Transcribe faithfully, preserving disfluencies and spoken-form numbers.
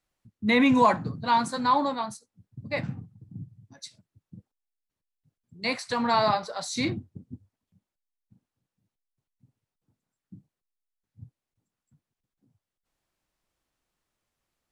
naming word दो তাহলে answer noun হবে आंसर ওকে আচ্ছা নেক্সট আমরা আসছি